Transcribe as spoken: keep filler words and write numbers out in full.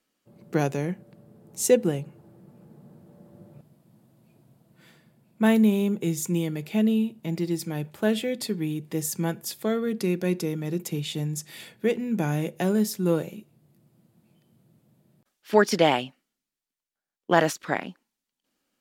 brother, sibling. My name is Nia McKenney, and it is my pleasure to read this month's Forward Day by Day Meditations written by Ellis Loy. For today, let us pray.